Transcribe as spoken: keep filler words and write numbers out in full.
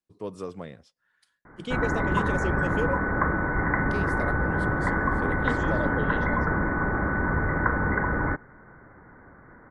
todas as manhãs. E quem vai estar com a gente na segunda-feira? Quem estará conosco na segunda-feira? Quem estará com a gente na segunda-feira?